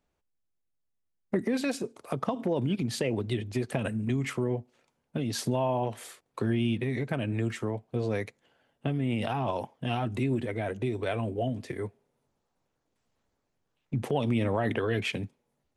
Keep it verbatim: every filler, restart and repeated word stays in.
Like, there's just a couple of them you can say what just, just kind of neutral. I mean, sloth, greed, they're kind of neutral. It's like, I mean, I'll I'll do what I gotta do, but I don't want to. You point me in the right direction.